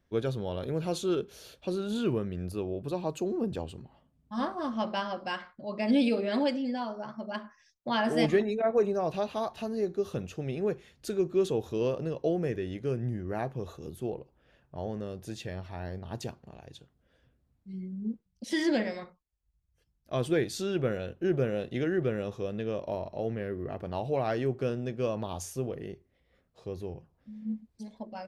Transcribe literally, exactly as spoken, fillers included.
个叫什么了，因为它是它是日文名字，我不知道它中文叫什么。啊，好吧，好吧，我感觉有缘会听到的吧，好吧。哇塞，我觉得你应该会听到他他他那些歌很出名，因为这个歌手和那个欧美的一个女 rapper 合作了，然后呢，之前还拿奖了来着。嗯，是日本人吗？啊，对，是日本人，日本人一个日本人和那个呃欧美 rapper，然后后来又跟那个马思唯合作。嗯，好吧，